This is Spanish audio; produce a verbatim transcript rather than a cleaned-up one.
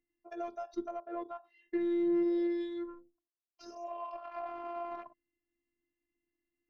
pelota, chuta la pelota y...